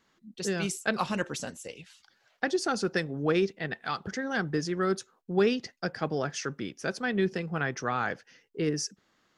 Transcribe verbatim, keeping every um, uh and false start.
just yeah. be one hundred percent safe. I just also think wait, and uh, particularly on busy roads, wait a couple extra beats. That's my new thing when I drive is